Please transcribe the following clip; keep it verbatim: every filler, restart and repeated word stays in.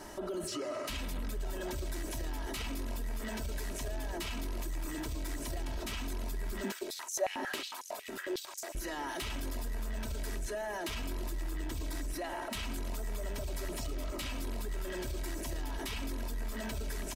I'm gonna die.